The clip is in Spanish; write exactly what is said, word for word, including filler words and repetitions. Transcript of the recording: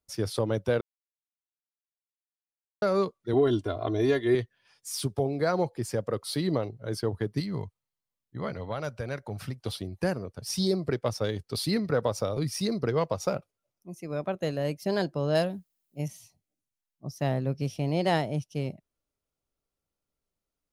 hacia someter de vuelta, a medida que supongamos que se aproximan a ese objetivo. Y bueno, van a tener conflictos internos. Siempre pasa esto, siempre ha pasado y siempre va a pasar. Sí, porque aparte de la adicción al poder es, o sea, lo que genera es que